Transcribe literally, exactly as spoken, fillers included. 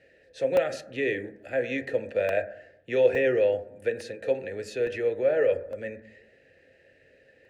So I'm going to ask you how you compare your hero, Vincent Kompany, with Sergio Aguero. I mean,